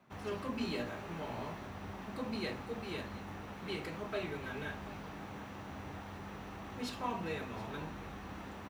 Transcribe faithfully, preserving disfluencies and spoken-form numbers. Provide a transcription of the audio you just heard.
เราก็เบียดอ่ะคุณหมอก็เบียดก็เบียดเบียดกันเข้าไปอยู่อย่างนั้นอ่ะไม่ชอบเลยอ่ะหมอมัน